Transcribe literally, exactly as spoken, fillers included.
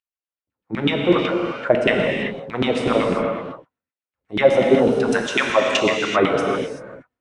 Мне тоже, хотя мне все равно. Я задумался, зачем вообще эта поездка.